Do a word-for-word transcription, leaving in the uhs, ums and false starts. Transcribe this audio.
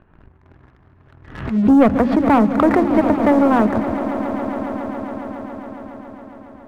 Сбер, посчитай, сколько тебе поставил лайков?